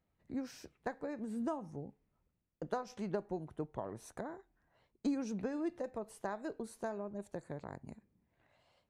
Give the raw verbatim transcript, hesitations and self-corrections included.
już, tak powiem, znowu doszli do punktu Polska i już były te podstawy ustalone w Teheranie.